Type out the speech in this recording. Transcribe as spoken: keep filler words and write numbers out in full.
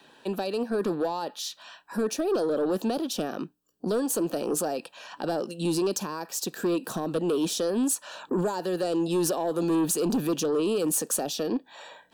inviting her to watch her train a little with Medicham. Learn some things like about using attacks to create combinations rather than use all the moves individually in succession.